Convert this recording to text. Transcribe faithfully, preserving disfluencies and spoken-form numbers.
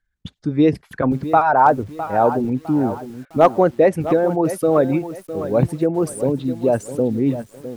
tu vê que fica muito parado, é algo muito... Não acontece, não tem uma emoção ali. Eu gosto de emoção, de, de ação mesmo.